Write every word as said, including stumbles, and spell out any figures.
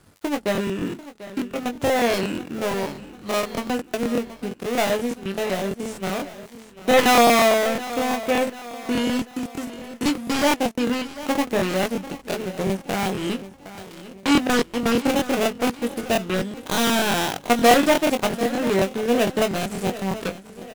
como que el, simplemente el, lo, lo, no me parece de cultura, a veces mira y a veces no, pero como que sí, sí, sí, fíjate, sí vi como que videos en TikTok de todo estaba ahí, y me, y me hizo recordar pues justo también a, cuando él ya que se pasó en el videoclip de las bromas, o sea, como que